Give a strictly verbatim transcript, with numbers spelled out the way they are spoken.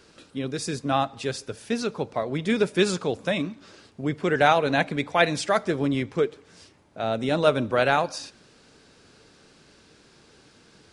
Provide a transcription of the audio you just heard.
You know, this is not just the physical part. We do the physical thing. We put it out, and that can be quite instructive when you put uh, the unleavened bread out.